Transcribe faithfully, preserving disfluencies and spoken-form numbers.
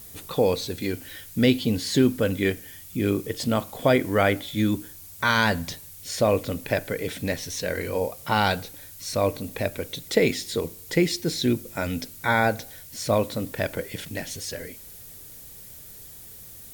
Of course, if you're making soup and you you it's not quite right, you add salt and pepper if necessary, or add salt and pepper to taste. So taste the soup and add salt and pepper if necessary.